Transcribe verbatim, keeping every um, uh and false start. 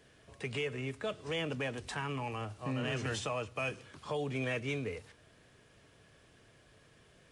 together, you've got round about a tonne on, a, on mm-hmm. an average-sized boat holding that in there.